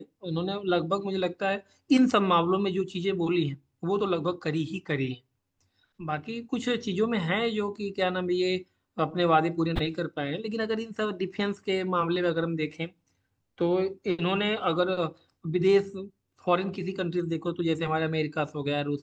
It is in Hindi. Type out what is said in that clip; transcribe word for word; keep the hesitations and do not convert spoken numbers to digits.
उन्होंने लगभग मुझे लगता है इन सब मामलों में जो चीज़ें बोली हैं वो तो लगभग करी ही करी हैं। बाकी कुछ चीज़ों में है जो कि क्या नाम है ये अपने वादे पूरे नहीं कर पाए हैं, लेकिन अगर इन सब डिफेंस के मामले में अगर हम देखें तो इन्होंने अगर विदेश फॉरेन किसी कंट्रीज देखो तो जैसे हमारे अमेरिका हो गया, रूस